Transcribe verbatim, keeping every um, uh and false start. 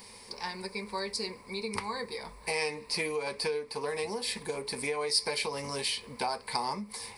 I'm looking forward to meeting more of you. And to uh, to, to learn English, go to voa special english dot com.